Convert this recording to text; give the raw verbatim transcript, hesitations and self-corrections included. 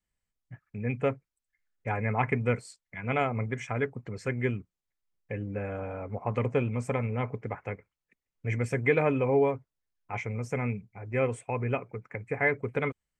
ان انت يعني معاك الدرس. يعني انا ما اكدبش عليك، كنت بسجل المحاضرات اللي مثلا اللي انا كنت بحتاجها، مش بسجلها اللي هو عشان مثلا اديها لاصحابي، لا، كنت كان في حاجات كنت انا